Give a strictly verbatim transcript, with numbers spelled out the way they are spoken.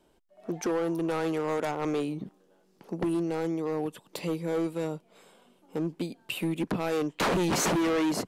Join the nine-year-old army. We nine-year-olds will take over and beat PewDiePie in T-Series.